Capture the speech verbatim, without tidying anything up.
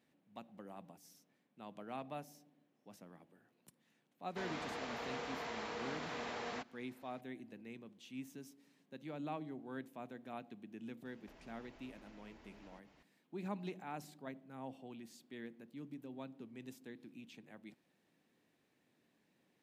but Barabbas. Now, Barabbas was a robber. Father, we just want to thank you for your word. We pray, Father, in the name of Jesus, that you allow your word, Father God, to be delivered with clarity and anointing, Lord. We humbly ask right now, Holy Spirit, that you'll be the one to minister to each and every